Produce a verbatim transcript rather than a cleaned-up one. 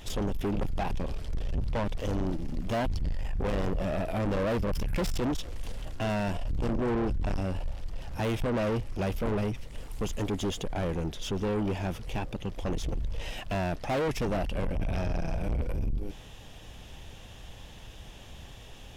on the field of battle. But in that, when uh, on the arrival of the Christians, uh, the rule uh, eye for eye, life for life was introduced to Ireland. So there you have capital punishment. Uh, prior to that, uh, uh,